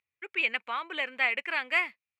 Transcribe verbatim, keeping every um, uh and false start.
என்ன பாம்புல இருந்தா எடுக்கறாங்க?